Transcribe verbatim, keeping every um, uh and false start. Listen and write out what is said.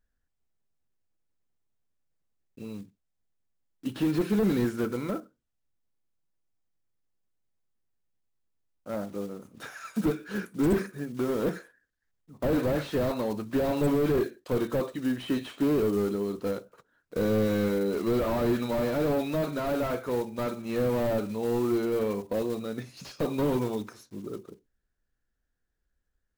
Hmm. İkinci filmini izledin mi? Ha, doğru. Değil, değil mi? Hayır, ben şey anlamadım. Bir anda böyle tarikat gibi bir şey çıkıyor ya böyle orada. Ee, Böyle ayin mayin. Hani onlar ne alaka, onlar niye var, ne oluyor falan, hani hiç anlamadım o kısmı zaten.